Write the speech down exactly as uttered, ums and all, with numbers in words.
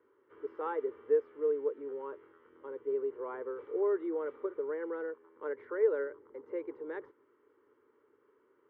decide, is this really what you want on a daily driver, or do you want to put the Ram Runner on a trailer and take it to Mexico?